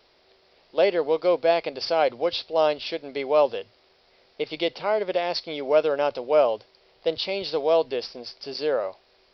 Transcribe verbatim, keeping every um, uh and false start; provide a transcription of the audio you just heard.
Later, we'll go back and decide which splines shouldn't be welded. If you get tired of it asking you whether or not to weld, then change the weld distance to zero.